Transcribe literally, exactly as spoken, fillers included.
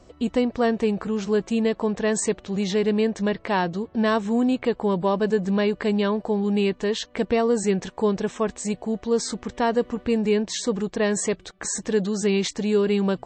e tem planta em cruz latina com transepto ligeiramente marcado, nave única com abóbada de meio canhão com lunetas, capelas entre contrafortes e cúpula suportada por pendentes sobre o transepto, que se traduzem em exterior em uma